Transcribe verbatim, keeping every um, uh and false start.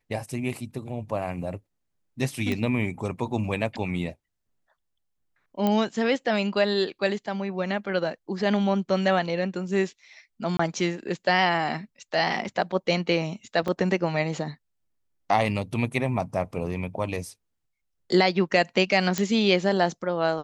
Ya estoy viejito como para andar destruyéndome mi cuerpo con buena comida. O, ¿sabes también cuál, cuál está muy buena? Pero da- usan un montón de habanero, entonces, no manches, está, está, está potente, está potente comer esa. Ay, no, tú me quieres matar, pero dime cuál es. La yucateca, no sé si esa la has probado.